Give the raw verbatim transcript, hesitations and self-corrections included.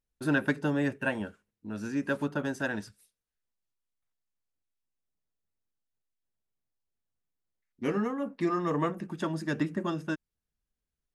Es un efecto medio extraño. No sé si te has puesto a pensar en eso. No, no, no, no, que uno normalmente escucha música triste cuando está...